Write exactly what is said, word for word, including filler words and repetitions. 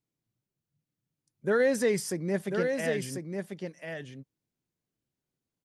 There is a significant there is edge. a significant edge.